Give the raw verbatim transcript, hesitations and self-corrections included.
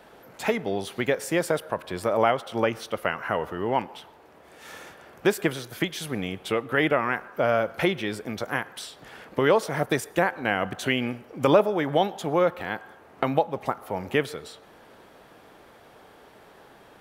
Tables, we get C S S properties that allow us to lay stuff out however we want. This gives us the features we need to upgrade our app, uh, pages into apps. But we also have this gap now between the level we want to work at and what the platform gives us.